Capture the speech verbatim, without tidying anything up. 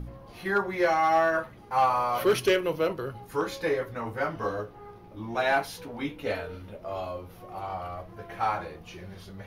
Here we are. Um, first day of November. First day of November. Last weekend of uh, the cottage, and as a